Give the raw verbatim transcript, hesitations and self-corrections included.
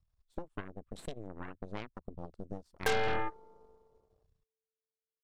So far, the preceding remark is applicable to this adjective.